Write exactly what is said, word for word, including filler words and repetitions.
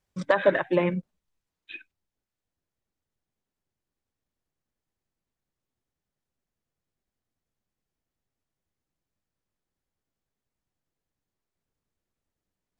شفتها في الافلام.